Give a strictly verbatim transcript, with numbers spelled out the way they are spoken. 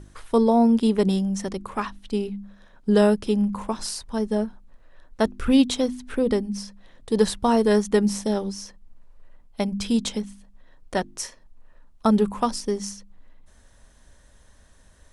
for long evenings at the crafty, lurking cross-spider, that preacheth prudence to the spiders themselves, and teacheth that under crosses